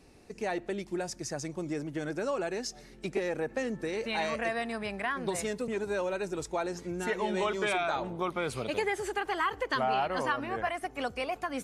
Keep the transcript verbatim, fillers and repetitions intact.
Que hay películas que se hacen con diez millones de dólares y que de repente tienen eh, un revenue bien grande, doscientos millones de dólares, de los cuales nadie sí, un ve golpe ni un centavo. A, un golpe de suerte. Es que de eso se trata el arte también. Claro, o sea, a mí también me parece que lo que él está diciendo